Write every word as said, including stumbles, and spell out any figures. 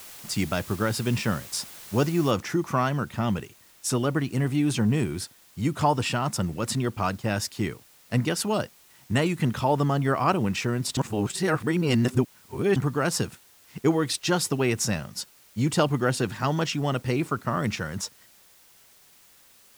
To you by Progressive Insurance. Whether you love true crime or comedy, celebrity interviews or news, you call the shots on what's in your podcast queue. And guess what? Now you can call them on your auto insurance to Progressive. It works just the way it sounds. You tell Progressive how much you want to pay for car insurance,